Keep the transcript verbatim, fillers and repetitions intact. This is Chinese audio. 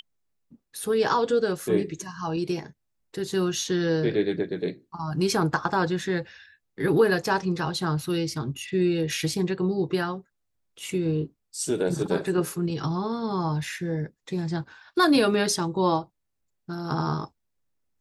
所以澳洲的福利比对较好一点。这就是对对对对对对啊、你想达到就是呃为了家庭着想，所以想去实现这个目标，去是的，是的。拿到这个福利。哦，是这样想。那你有没有想过，呃，